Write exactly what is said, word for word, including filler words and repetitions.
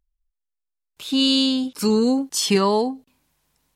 踢足球